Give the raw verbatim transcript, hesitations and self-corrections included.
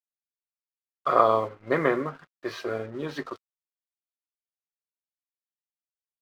Uh, Mimim is a musical